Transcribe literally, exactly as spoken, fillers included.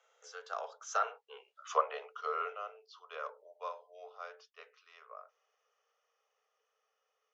Es zählte auch Xanten von den Kölnern zu der Oberhoheit der Klever.